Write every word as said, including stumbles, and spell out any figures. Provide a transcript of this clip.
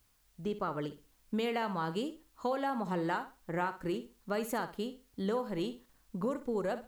Deepavali Mela Maghi, Hola mohalla, Rakhri, Vaisakhi, Lohri, குர்பூரப்,